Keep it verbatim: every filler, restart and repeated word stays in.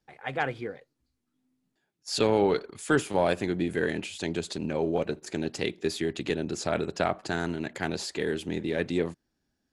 I, I got to hear it. So first of all, I think it would be very interesting just to know what it's going to take this year to get inside of the top ten. And it kind of scares me, the idea of